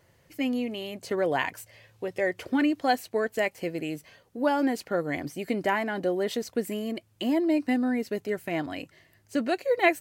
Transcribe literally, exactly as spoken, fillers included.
Everything you need to relax. With their twenty plus sports activities, wellness programs, you can dine on delicious cuisine and make memories with your family. So book your next